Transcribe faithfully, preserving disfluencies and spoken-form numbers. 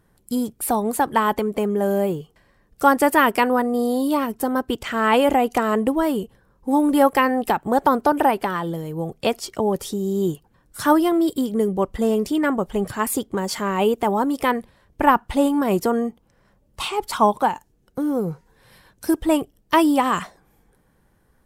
อีกสองสัปดาห์เต็มๆเลยก่อนจะจากกันวันนี้อยากจะมาปิดท้ายรายการด้วยวงเดียวกันกับเมื่อตอนต้นรายการเลยวง เอช โอ ที เขายังมีอีกหนึ่งบทเพลงที่นำบทเพลงคลาสสิกมาใช้แต่ว่ามีการปรับเพลงใหม่จนแทบช็อกอ่ะเออคือเพลงไอ้ยา